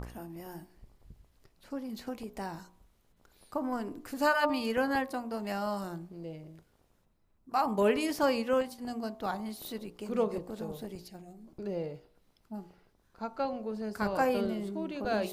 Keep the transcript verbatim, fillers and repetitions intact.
그러면 소린 소리다. 그러면 그 사람이 일어날 정도면 네. 막 멀리서 이루어지는 건 또 아닐 수도 있겠네요. 백고동 소리처럼. 네. 어. 가까운 곳에서 가까이 있는 소리가